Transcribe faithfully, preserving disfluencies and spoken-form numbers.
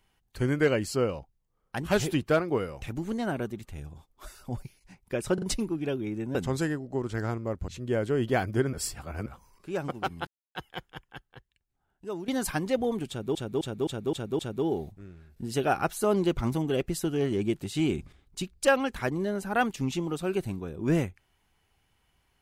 되는 데가 있어요. 아니, 할 수도 대, 있다는 거예요. 대부분의 나라들이 돼요. 그러니까 선진국이라고 얘기되는 전 세계 국어로 제가 하는 말 신기하죠. 이게 안 되는 약간 하나. 그게 한국입니다. 그러니까 우리는 산재보험조차도 자도 자도 자도 자도 자도 음. 이제 제가 앞선 이제 방송들 에피소드에 얘기했듯이 직장을 다니는 사람 중심으로 설계된 거예요. 왜?